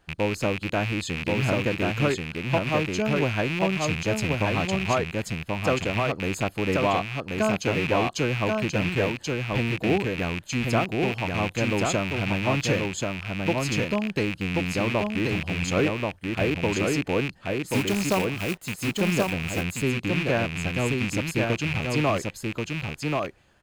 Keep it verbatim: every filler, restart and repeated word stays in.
報受熱帶氣旋影響嘅地區，學校將會喺安全嘅情況下重開。州長克里薩庫利話：家長有最後決定權，評估由住宅到學校嘅路上係咪安全。目前當地仍然有落雨同洪水。喺布里斯本市中心，喺截至今日凌晨四點嘅唔夠二十四個鐘頭之內，